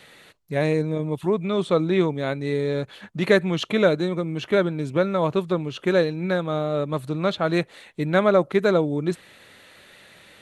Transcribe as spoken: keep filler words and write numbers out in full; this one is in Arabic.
يعني المفروض نوصل ليهم يعني. دي كانت مشكلة، دي كانت مشكلة بالنسبة لنا وهتفضل مشكلة لأننا ما ما فضلناش عليه. إنما لو كده، لو